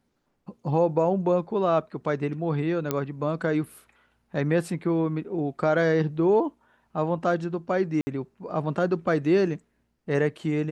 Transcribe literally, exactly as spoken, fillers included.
roubar um banco lá, porque o pai dele morreu, negócio de banco, aí, o f- aí mesmo assim que o, o cara herdou a vontade do pai dele. O- A vontade do pai dele era que ele